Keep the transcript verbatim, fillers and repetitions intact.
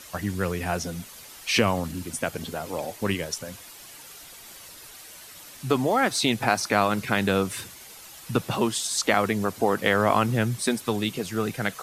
or he really hasn't shown he can step into that role. What do you guys think? The more I've seen Pascal in kind of the post-scouting report era on him, since the league has really kind of